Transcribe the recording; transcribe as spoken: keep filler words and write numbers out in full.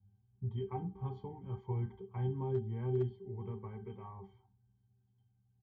Die Anpassung erfolgt einmal jährlich oder bei Bedarf.